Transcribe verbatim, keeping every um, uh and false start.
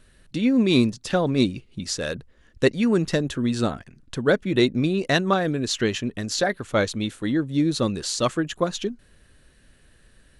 "Do you mean to tell me," he said, "that you intend to resign, to repudiate me and my administration and sacrifice me for your views on this suffrage question?"